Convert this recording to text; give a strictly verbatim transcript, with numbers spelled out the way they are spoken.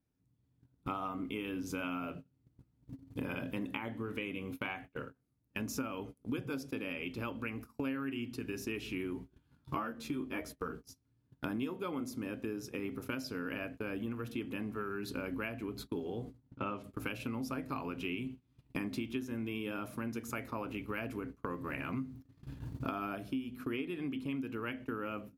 um, is uh, uh, an aggravating factor. And so with us today to help bring clarity to this issue are two experts. Uh, Neil Gowan-Smith is a professor at the University of Denver's uh, Graduate School of Professional Psychology and teaches in the uh, Forensic Psychology Graduate Program. Uh, he created and became the director of